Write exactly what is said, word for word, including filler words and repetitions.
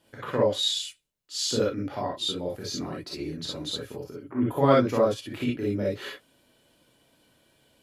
across certain parts of Office and I T and so on and so forth that require the drives to keep being made.